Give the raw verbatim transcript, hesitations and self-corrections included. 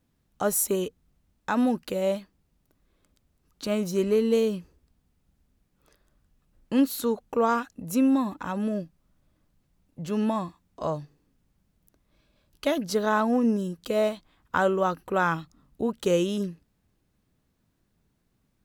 Ose amuke Janvier Nsukloa diman amu juman o. Ke jira huni ke alua kloa ukei.